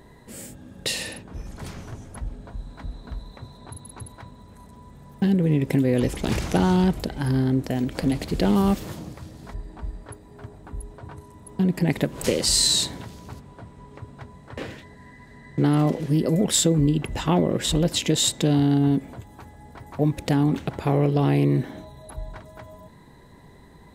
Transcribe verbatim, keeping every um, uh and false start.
And we need a conveyor lift like that, and then connect it up. And connect up this. Now we also need power, so let's just uh, bump down a power line